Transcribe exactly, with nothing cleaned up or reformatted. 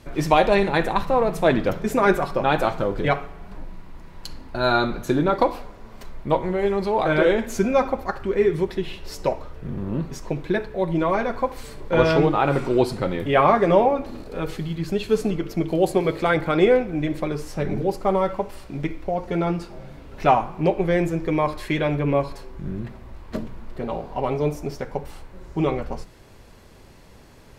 Ist weiterhin eins Komma achter oder zwei Liter? Ist ein eins Komma achter. Ein eins Komma achter, okay. Ja. Ähm, Zylinderkopf? Nockenwellen und so aktuell? Äh, Zylinderkopf aktuell wirklich Stock. Mhm. Ist komplett original der Kopf. Aber ähm, schon einer mit großen Kanälen. Ja, genau. Äh, für die, die es nicht wissen, die gibt es mit großen und mit kleinen Kanälen. In dem Fall ist es halt ein Großkanalkopf, ein Big Port genannt. Klar, Nockenwellen sind gemacht, Federn gemacht. Mhm. Genau, aber ansonsten ist der Kopf unangepasst.